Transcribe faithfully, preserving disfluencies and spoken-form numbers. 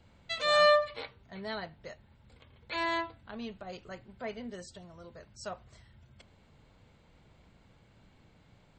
Yeah. And then I bit. I mean, bite, like, bite into the string a little bit. So,